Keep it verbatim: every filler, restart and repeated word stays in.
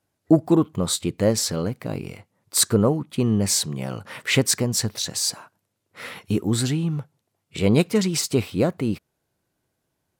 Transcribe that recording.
Ukrutnosti té se lekaje, cknouti nesměl, všecken se třesa. I uzřím, že někteří z těch jatých